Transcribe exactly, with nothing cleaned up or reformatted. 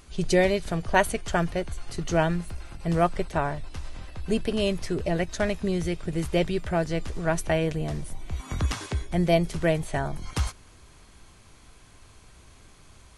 He journeyed from classic trumpet to drums and rock guitar, leaping into electronic music with his debut project Rasta Aliens, and then to Brain Cell.